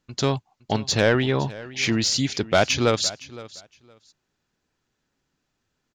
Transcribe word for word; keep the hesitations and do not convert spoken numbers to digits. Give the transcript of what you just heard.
Ontario, she received a Bachelor of